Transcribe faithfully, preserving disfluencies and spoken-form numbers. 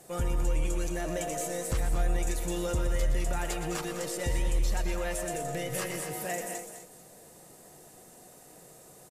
Funny boy, you is not making sense. Half my niggas pull up with that big body with the machete and chop your ass in the bed. That is a fact.